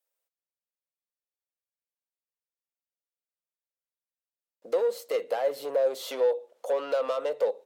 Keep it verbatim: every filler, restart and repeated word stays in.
どうして大事な牛をこんな豆と